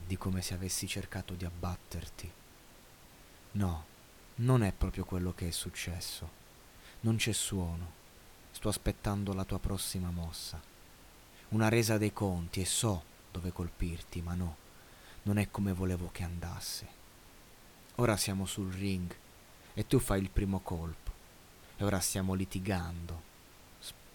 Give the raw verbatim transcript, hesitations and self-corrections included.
di come se avessi cercato di abbatterti. No, non è proprio quello che è successo. Non c'è suono. Sto aspettando la tua prossima mossa. Una resa dei conti e so dove colpirti, ma no, non è come volevo che andasse. Ora siamo sul ring e tu fai il primo colpo e ora stiamo litigando.